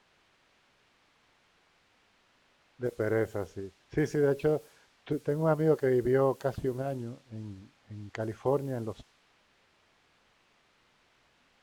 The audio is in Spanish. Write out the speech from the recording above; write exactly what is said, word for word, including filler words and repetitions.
De pereza, sí. Sí, sí, de hecho, tu- tengo un amigo que vivió casi un año en, en California, en los